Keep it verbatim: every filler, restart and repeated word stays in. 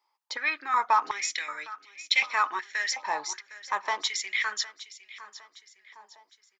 To read more about my story, check out my first post, Adventures in Hans.